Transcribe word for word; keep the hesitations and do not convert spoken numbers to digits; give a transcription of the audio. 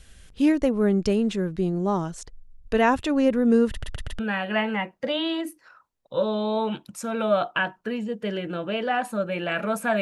Here they were in danger of being lost, but after we had removed una gran actriz o solo actriz de telenovelas o de La Rosa de